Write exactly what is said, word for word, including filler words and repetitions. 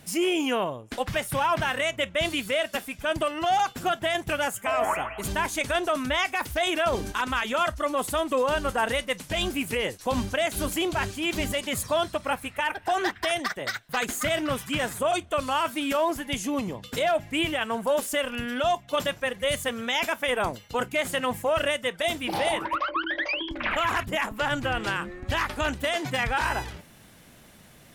Dinhos! O pessoal da Rede Bem Viver tá ficando louco dentro das calças. Está chegando o Mega Feirão, a maior promoção do ano da Rede Bem Viver, com preços imbatíveis e desconto pra ficar contente. Vai ser nos dias oito, nove e onze de junho. Eu, pilha, não vou ser louco de perder esse Mega Feirão, porque se não for Rede Bem Viver, pode abandonar. Tá contente agora?